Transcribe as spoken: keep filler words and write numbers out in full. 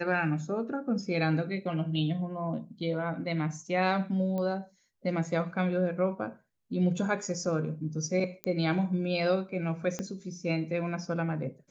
para nosotros, considerando que con los niños uno lleva demasiadas mudas, demasiados cambios de ropa y muchos accesorios. Entonces teníamos miedo que no fuese suficiente una sola maleta.